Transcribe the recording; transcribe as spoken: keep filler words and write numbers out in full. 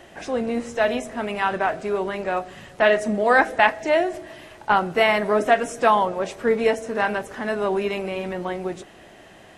Actually, new studies coming out about Duolingo that it's more effective um, than Rosetta Stone, which previous to them, that's kind of the leading name in language.